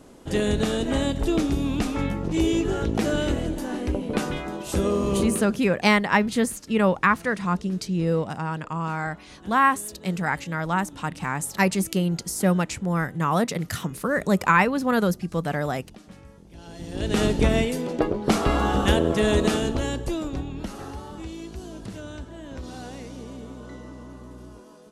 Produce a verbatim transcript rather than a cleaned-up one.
She's so cute. And I'm just, you know, after talking to you on our last interaction, our last podcast, I just gained so much more knowledge and comfort. Like, I was one of those people that are like,